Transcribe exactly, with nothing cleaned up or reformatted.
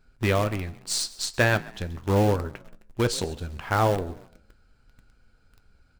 The audience stamped and roared, whistled and howled.